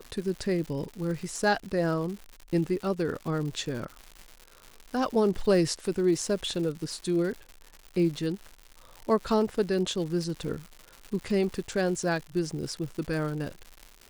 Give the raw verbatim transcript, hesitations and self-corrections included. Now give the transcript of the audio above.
to the table, where he sat down in the other armchair, that one placed for the reception of the steward, agent, or confidential visitor who came to transact business with the baronet.